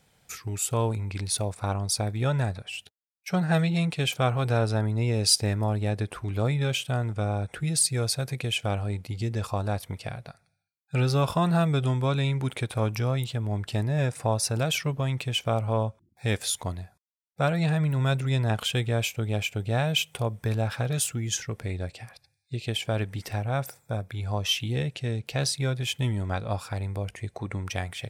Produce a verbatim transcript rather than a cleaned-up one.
روسا و انگلیسا و فرانسویا نداشت. چون همه این کشورها در زمینه استعمار ید طولایی داشتند و توی سیاست کشورهای دیگه دخالت می‌کردند. رضاخان هم به دنبال این بود که تا جایی که ممکنه فاصلش رو با این کشورها حفظ کنه. برای همین اومد روی نقشه گشت و گشت و گشت تا بالاخره سوئیس رو پیدا کرد. یک کشور بی‌طرف و بی‌حاشیه که کسی یادش نمی اومد آخرین بار توی کدوم جنگ شرکت